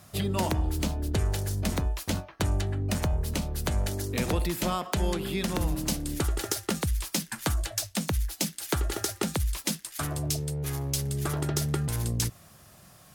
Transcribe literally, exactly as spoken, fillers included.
κοινό. Εγώ τι θα απογίνω.